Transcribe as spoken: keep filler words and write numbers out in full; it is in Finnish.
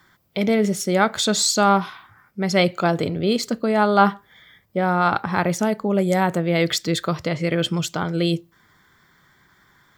Edellisessä jaksossa me seikkailtiin Viistokujalla ja Harry sai kuulla jäätäviä yksityiskohtia Sirius Mustaan liittyen.